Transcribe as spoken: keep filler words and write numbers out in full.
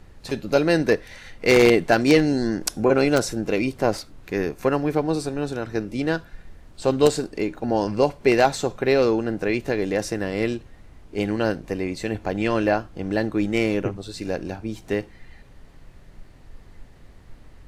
Sí, totalmente. Eh, también, bueno, hay unas entrevistas que fueron muy famosas, al menos en Argentina. Son dos, eh, como dos pedazos, creo, de una entrevista que le hacen a él en una televisión española, en blanco y negro. No sé si la- las viste.